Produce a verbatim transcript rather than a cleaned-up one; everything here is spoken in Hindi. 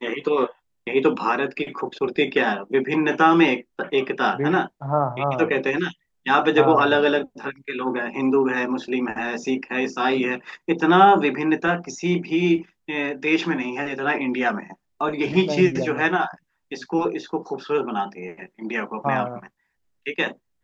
यही तो यही तो भारत की खूबसूरती क्या है, विभिन्नता में एक, एकता भी। है ना। हाँ यही तो हाँ कहते हैं ना। यहाँ पे देखो हाँ। अलग अलग धर्म के लोग हैं, हिंदू है, मुस्लिम है, सिख है, ईसाई है। इतना विभिन्नता किसी भी ए, देश में नहीं है जितना इंडिया में है। और यही जितना चीज इंडिया जो में। है ना, इसको इसको खूबसूरत बनाती है इंडिया को अपने आप हाँ में। ठीक है।